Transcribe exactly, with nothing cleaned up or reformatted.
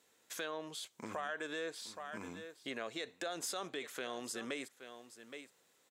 films mm-hmm. prior to this. Prior mm-hmm. to this, you know, he had done some big films and made films and made.